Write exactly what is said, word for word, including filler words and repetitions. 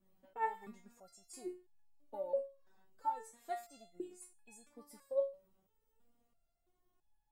by one hundred forty-two, or cos fifty degrees is equal to four